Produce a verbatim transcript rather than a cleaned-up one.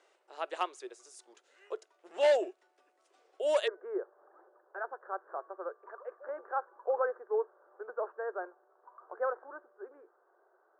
Aha, wir haben es wenigstens, das ist gut. Und, wow! O M G! Das war krass, krass. Das war wirklich extrem krass. Oh Gott, jetzt geht's los. Wir müssen auch schnell sein. Okay, aber das Gute ist, es ist irgendwie...